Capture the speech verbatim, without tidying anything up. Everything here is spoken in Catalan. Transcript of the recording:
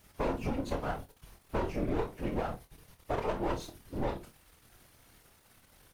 Juliette Juliette Juliette